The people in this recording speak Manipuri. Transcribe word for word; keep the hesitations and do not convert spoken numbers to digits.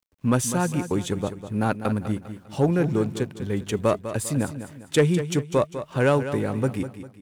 ꯃꯁꯥꯒꯤ ꯑꯣꯏꯖꯕ ꯅꯥꯠ ꯑꯃꯗꯤ ꯍꯧꯅ ꯂꯣꯟꯆꯠ ꯂꯩꯖꯕ ꯑꯁꯤꯅ ꯆꯍꯤ ꯆꯨꯞꯄ ꯍꯔꯥꯎ ꯇꯌꯥꯝꯕꯒꯤ